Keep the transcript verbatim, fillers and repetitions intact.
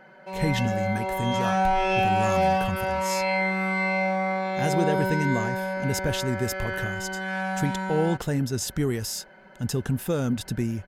occasionally make things up with alarming confidence. As with everything in life, and especially this podcast, treat all claims as spurious until confirmed to be